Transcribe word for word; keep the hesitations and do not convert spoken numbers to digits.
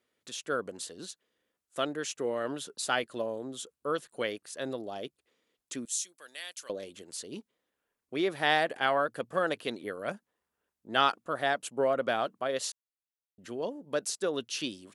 disturbances, thunderstorms, cyclones, earthquakes, and the like, to supernatural agency, we have had our Copernican era, not perhaps brought about by a individual, but still achieved